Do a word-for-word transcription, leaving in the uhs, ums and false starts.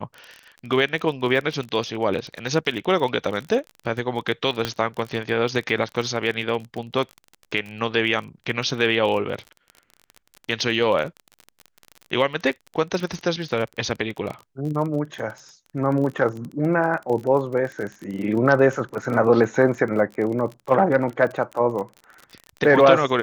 Gobierne con gobierne son todos iguales. En esa película, concretamente, parece como que todos estaban concienciados de que las cosas habían ido a un punto que no debían, que no se debía volver. Pienso yo, ¿eh? Igualmente, ¿cuántas veces te has visto esa película? No muchas, no muchas, una o dos veces, y una de esas pues en la adolescencia en la que uno todavía no cacha todo. Te Pero cuento, as... una,